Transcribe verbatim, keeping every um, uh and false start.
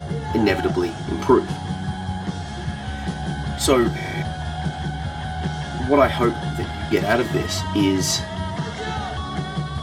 inevitably improve. So, what I hope that you get out of this is